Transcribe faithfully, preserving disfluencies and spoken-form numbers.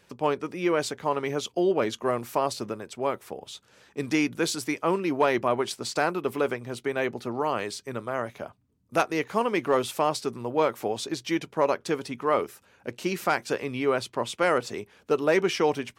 the point that the U S economy has always grown faster than its workforce. Indeed, this is the only way by which the standard of living has been able to rise in America. That the economy grows faster than the workforce is due to productivity growth, a key factor in U S prosperity that labor shortage